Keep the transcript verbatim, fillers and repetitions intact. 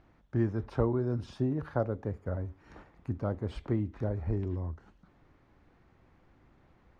Bydd y tywydd yn sych ar adegau gydag ysbeidiau heulog.